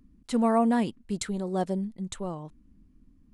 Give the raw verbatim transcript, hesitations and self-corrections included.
Tomorrow night between eleven and twelve.